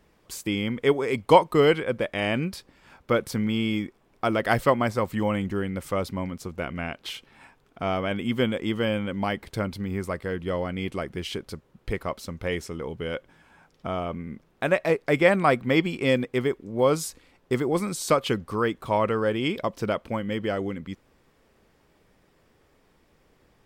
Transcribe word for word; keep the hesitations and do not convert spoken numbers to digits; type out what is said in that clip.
Steam. It it got good at the end, but to me, I, like I felt myself yawning during the first moments of that match. Um, and even even Mike turned to me. He's like, "Oh, yo, I need like this shit to pick up some pace a little bit." Um, and I, again, like maybe in if it was if it wasn't such a great card already up to that point, maybe I wouldn't be